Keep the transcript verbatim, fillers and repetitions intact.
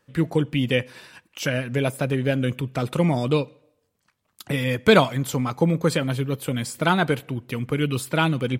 più colpite, cioè ve la state vivendo in tutt'altro modo. Eh, però insomma comunque sia una situazione strana per tutti, è un periodo strano per il